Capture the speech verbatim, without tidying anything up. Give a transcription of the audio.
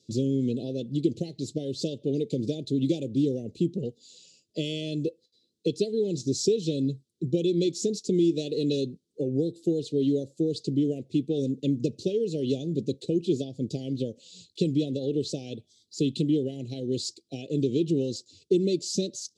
Zoom and all that. You can practice by yourself, but when it comes down to it, you got to be around people. And it's everyone's decision, but it makes sense to me that in a, a workforce where you are forced to be around people, and, and the players are young, but the coaches oftentimes are can be on the older side, so you can be around high-risk uh, individuals. It makes sense